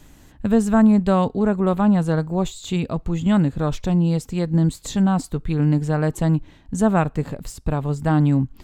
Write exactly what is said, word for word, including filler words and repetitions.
Wezwanie do uregulowania zaległości opóźnionych roszczeń jest jednym z trzynastu pilnych zaleceń zawartych w sprawozdaniu.